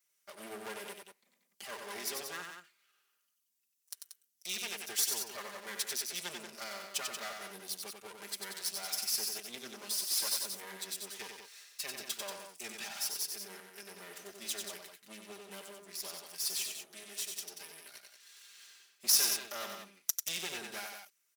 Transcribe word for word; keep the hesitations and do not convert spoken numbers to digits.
we were ready to part ways over. Even if they're still part of our marriage, because even uh, John Gottman in his book, What Makes Marriages Last, he says that even the most successful marriages will hit ten to twelve impasses in their, in their marriage, where these are like, we will never resolve this issue. It will be an issue until the day we die. He says, um, even in that